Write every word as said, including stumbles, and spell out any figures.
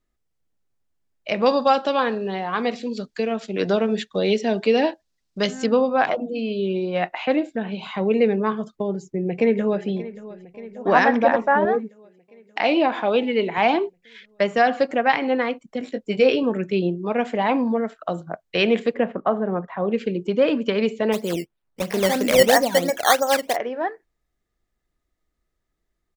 بابا بقى طبعا عمل فيه مذكرة في الإدارة مش كويسة وكده. بس مم. بابا بقى قال لي حلف راح يحول لي من المعهد خالص من المكان اللي هو فيه. وقام وعمل كده بقى فعلا. محول. ايوه حول لي للعام. بس هو الفكرة بقى ان انا عدت تالتة ابتدائي مرتين، مرة في العام ومرة في الازهر، لان الفكرة في الازهر لما بتحولي في الابتدائي بتعيدي السنة تاني، لكن لو في عشان بيبقى الاعدادي عادي. سنك اصغر تقريبا.